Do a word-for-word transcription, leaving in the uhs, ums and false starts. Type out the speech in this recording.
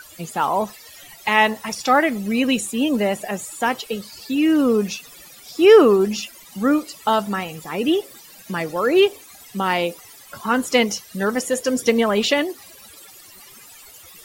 myself. And I started really seeing this as such a huge, huge root of my anxiety, my worry, my constant nervous system stimulation.